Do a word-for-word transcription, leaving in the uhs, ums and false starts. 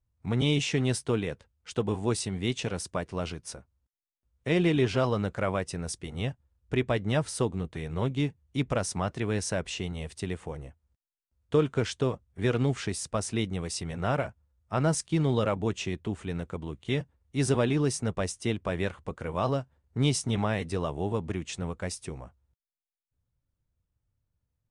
Мне еще не сто лет, чтобы в восемь вечера спать ложиться. Элли лежала на кровати на спине, приподняв согнутые ноги и просматривая сообщения в телефоне. Только что, вернувшись с последнего семинара, она скинула рабочие туфли на каблуке и завалилась на постель поверх покрывала, не снимая делового брючного костюма.